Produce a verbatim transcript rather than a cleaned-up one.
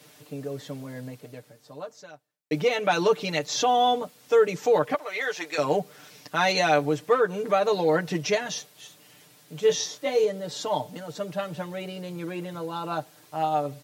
can go somewhere and make a difference. So let's uh, begin by looking at Psalm thirty-four. A couple of years ago, I uh, was burdened by the Lord to just just stay in this psalm. You know, sometimes I'm reading and you're reading a lot of uh,